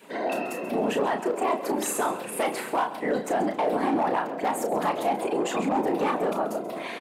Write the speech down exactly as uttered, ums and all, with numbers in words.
Bonjour à toutes et à tous. Cette fois, l'automne est vraiment là. Place aux raclettes et au changement de garde-robe.